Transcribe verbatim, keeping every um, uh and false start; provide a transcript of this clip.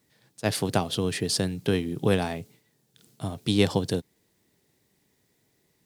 在辅导说学生对于未来呃毕业后的